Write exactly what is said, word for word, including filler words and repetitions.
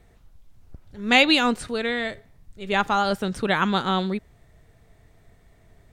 maybe on Twitter, if y'all follow us on Twitter, I'm gonna um re-